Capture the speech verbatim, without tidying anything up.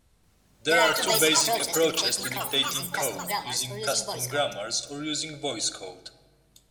There are two basic approaches to dictating code, using custom grammars or using voice code.